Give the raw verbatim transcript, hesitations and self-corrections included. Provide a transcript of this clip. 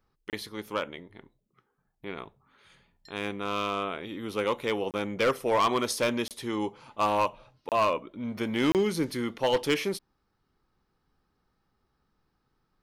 basically threatening him, you know. And uh, he was like, okay, well then, therefore, I'm going to send this to uh, uh, the news and to politicians.